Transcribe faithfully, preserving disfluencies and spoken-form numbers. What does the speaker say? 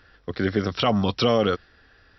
Och det finns en framåtrörelse.